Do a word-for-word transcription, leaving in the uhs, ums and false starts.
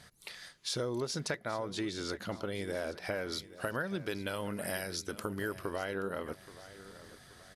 So Listen Technologies is a company that has primarily been known as the premier provider of